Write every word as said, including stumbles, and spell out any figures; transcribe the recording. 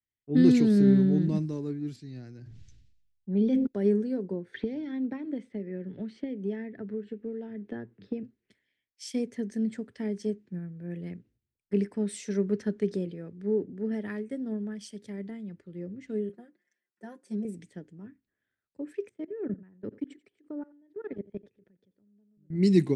Onu da çok seviyorum. Hımm. Ondan da alabilirsin yani. Millet bayılıyor gofreye. Yani ben de seviyorum. O şey diğer abur cuburlardaki şey tadını çok tercih etmiyorum. Böyle glikoz şurubu tadı geliyor. Bu bu herhalde normal şekerden yapılıyormuş. O yüzden daha temiz bir tadı var. Gofrik seviyorum ben de. O küçük küçük olanları var ya tekli paket ondan alırım. Mini